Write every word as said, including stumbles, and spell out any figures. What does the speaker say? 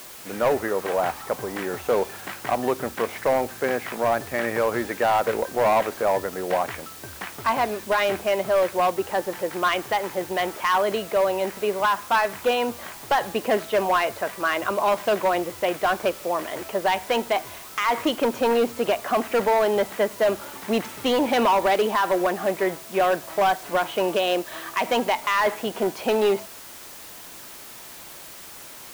the know here over the last couple of years. So I'm looking for a strong finish from Ryan Tannehill. He's a guy that we're obviously all going to be watching. I had Ryan Tannehill as well because of his mindset and his mentality going into these last five games, but because Jim Wyatt took mine, I'm also going to say D'Onta Foreman, because I think that as he continues to get comfortable in this system, we've seen him already have a one hundred yard plus rushing game. I think that as he continues